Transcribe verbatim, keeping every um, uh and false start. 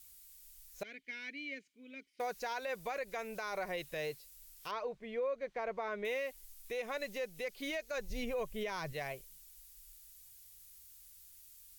सरकारी स्कूलक शौचालय बड़ गंदा रहैत अछि आ उपयोग करबा में तेहन जे देखिए क जीह ओकिया जाय।